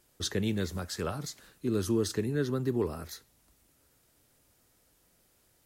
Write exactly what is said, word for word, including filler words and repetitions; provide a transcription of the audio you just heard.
les canines maxil·lars i les dues canines mandibulars.